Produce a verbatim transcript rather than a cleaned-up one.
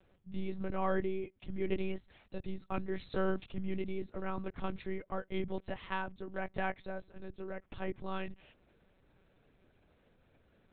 these minority communities, that these underserved communities around the country are able to have direct access and a direct pipeline